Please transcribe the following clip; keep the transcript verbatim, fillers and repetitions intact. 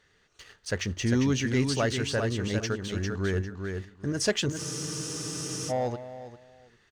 Section two section is your gate slicer setting, your matrix or your grid. And then section th- all the